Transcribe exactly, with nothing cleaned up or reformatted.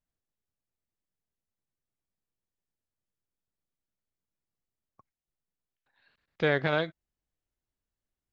对，可能